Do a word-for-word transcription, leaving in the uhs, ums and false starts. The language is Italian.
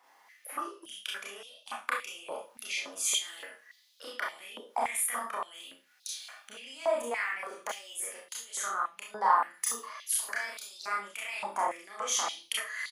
Qui il potere è potere, dice il missionario, e i poveri restano poveri. Migliaia di anni del paese, che pure sono abbondanti, scoperte negli anni trenta del Novecento,